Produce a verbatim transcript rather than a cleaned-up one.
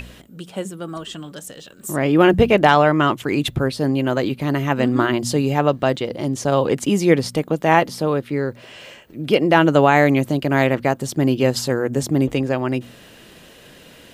because of emotional decisions. Right. You want to pick a dollar amount for each person, you know, that you kind of have in mm-hmm. mind. So you have a budget. And so it's easier to stick with that. So if you're getting down to the wire and you're thinking, all right, I've got this many gifts or this many things I want to